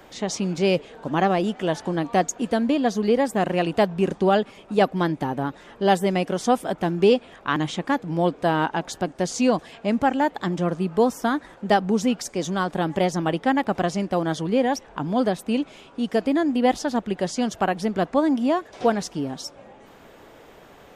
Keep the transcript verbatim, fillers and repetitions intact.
cinc G, com ara vehicles connectats, i també les ulleres de realitat virtual i augmentada. Les de Microsoft també han aixecat molta expectació. Hem parlat amb Jordi Boza de Vuzix, que és una altra empresa americana que presenta unes ulleres amb molt d'estil i que tenen diverses aplicacions. Per exemple, et poden guiar quan esquies.